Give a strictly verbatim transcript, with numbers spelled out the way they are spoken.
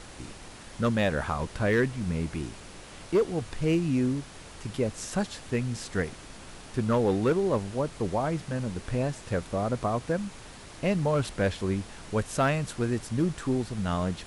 no matter how tired you may be. It will pay you to get such things straight, to know a little of what the wise men of the past have thought about them, and more especially what science with its new tools of knowledge